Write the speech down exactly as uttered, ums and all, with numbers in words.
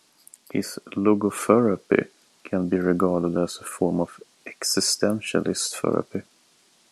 His logotherapy can be regarded as a form of existentialist therapy.